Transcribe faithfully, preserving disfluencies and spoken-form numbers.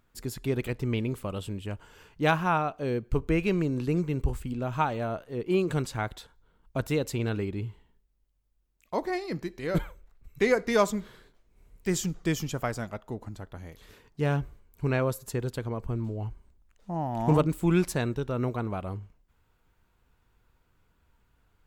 Så giver det ikke rigtig mening for dig, synes jeg. Jeg har øh, på begge mine LinkedIn-profiler har jeg øh, en kontakt, og det er Athena Lady. Okay, jamen det, det, er, det, er, det er også en, det, synes, det synes jeg faktisk er en ret god kontakt at have. Ja, hun er jo også det tætteste, jeg kommer på en mor. Aww. Hun var den fulde tante, der nogle gange var der.